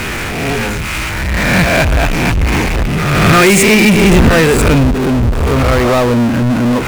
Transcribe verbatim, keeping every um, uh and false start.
No, he's, he, he's a player that's done, done, done very well and, and, and looked